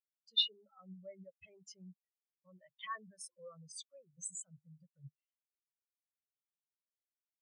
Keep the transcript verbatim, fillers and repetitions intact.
competition on when you're painting on a canvas or on a screen. This is something different.